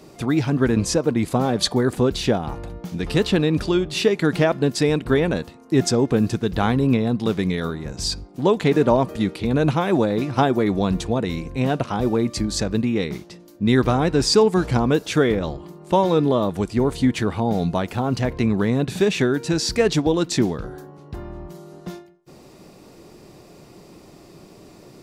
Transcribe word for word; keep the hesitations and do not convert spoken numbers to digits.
three hundred seventy-five square foot shop. The kitchen includes shaker cabinets and granite. It's open to the dining and living areas. Located off Buchanan Highway, Highway one twenty, and Highway two seventy-eight. Nearby the Silver Comet Trail. Fall in love with your future home by contacting Rand Fisher to schedule a tour.